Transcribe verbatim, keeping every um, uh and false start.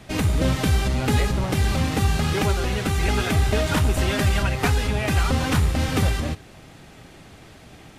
Yo cuando vine persiguiendo la veintiocho, mi señora venía manejando y yo iba grabando.